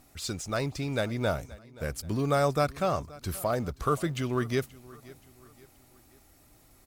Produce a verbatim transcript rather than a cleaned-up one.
since nineteen ninety-nine. That's Blue Nile dot com to find the perfect jewelry gift